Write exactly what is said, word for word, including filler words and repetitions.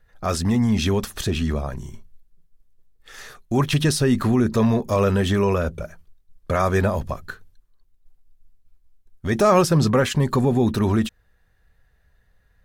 a změní život v přežívání. Určitě se jí kvůli tomu ale nežilo lépe. Právě naopak. Vytáhl jsem z brašny kovovou truhličku